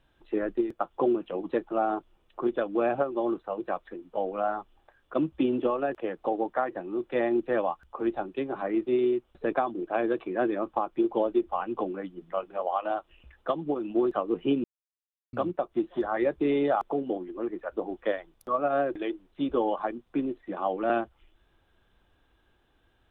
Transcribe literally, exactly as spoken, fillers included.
似一啲特工嘅組織啦，佢就會喺香港度搜集情報啦。咁變咗咧，其實個個階層都驚，即係話佢曾經喺啲社交媒體或者其他地方發表過一啲反共嘅言論嘅話咧，咁會唔會受到牽連？咁特別是係一啲啊公務員嗰啲，其實都好驚。如果咧你唔知道喺邊啲時候咧，